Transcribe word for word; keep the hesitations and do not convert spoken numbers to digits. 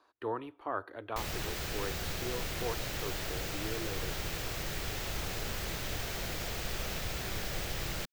Dorney Park adopted it for its Steel Force coaster a year later.